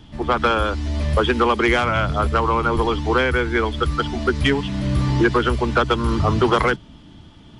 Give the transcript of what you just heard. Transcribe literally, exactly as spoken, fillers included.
posat a la gent de la brigada a treure la neu de les voreres i dels tractes conflictius, i després hem comptat amb, amb dues rep